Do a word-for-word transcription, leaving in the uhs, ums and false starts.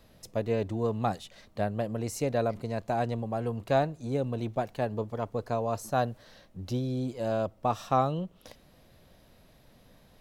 pada dua Mac dan Met Malaysia dalam kenyataannya memaklumkan ia melibatkan beberapa kawasan di uh, Pahang